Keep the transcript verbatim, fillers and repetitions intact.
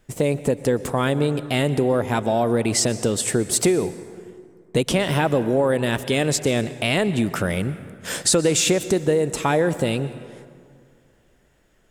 think that they're priming and or have already sent those troops to. They can't have a war in Afghanistan and Ukraine, so they shifted the entire thing